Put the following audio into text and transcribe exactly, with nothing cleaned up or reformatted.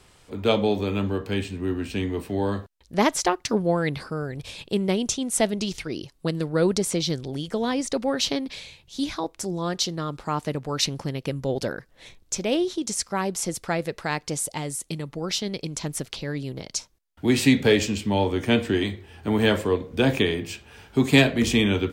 double the number of patients we were seeing before. That's Doctor Warren Hern. In nineteen seventy-three, when the Roe decision legalized abortion, he helped launch a nonprofit abortion clinic in Boulder. Today, he describes his private practice as an abortion intensive care unit. We see patients from all over the country, and we have for decades, who can't be seen at the